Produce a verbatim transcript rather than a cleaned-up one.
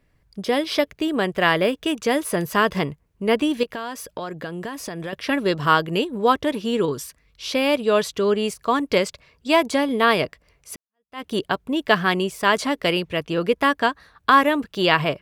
जल शक्ति मंत्रालय के जल संसाधन, नदी विकास और गंगा संरक्षण विभाग ने water heroes share your stories contest या जल नायक, सफलता की अपनी कहानी साझा करें प्रतियोगिता का आरंभ किया है।